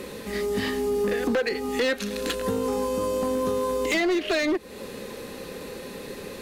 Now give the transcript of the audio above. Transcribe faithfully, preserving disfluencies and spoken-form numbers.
But if anything